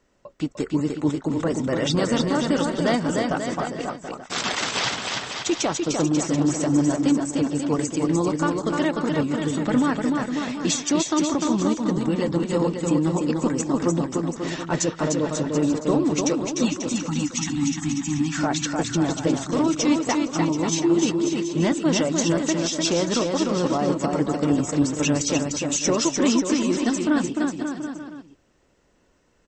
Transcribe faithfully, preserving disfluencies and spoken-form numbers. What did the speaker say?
Піти у відпустку без збереження зарплати, розповідає газета «Факт». Чи часто замислюємося ми над тим, скільки користі від молока, котре продають у супермаркетах, і що там пропонують під виглядом цього цінного і корисного продукту? Адже парадокс в тому, що кількість корів, що дають цей цінний харч харчня в день скорочується, а молочні віки, незважаючи на це, щедро розливаються перед українським споживачем. Що ж українці їсть насправді?